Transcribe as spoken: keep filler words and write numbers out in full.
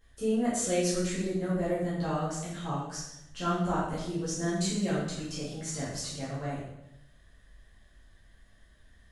Seeing that slaves were treated no better than dogs and hogs, John thought that he was none too young to be taking steps to get away.